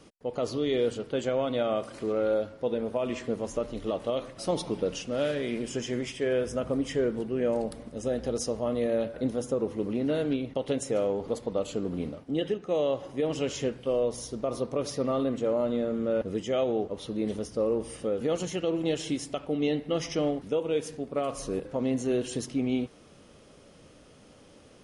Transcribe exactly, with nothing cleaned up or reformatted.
Pokazuje, że te działania, które podejmowaliśmy w ostatnich latach, są skuteczne i rzeczywiście znakomicie budują zainteresowanie inwestorów Lublinem i potencjał gospodarczy Lublina. Nie tylko wiąże się to z bardzo profesjonalnym działaniem Wydziału Obsługi Inwestorów, wiąże się to również i z taką umiejętnością dobrej współpracy pomiędzy wszystkimi